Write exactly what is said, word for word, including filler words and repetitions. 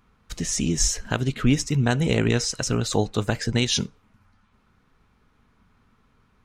of disease have decreased in many areas as a result of vaccination.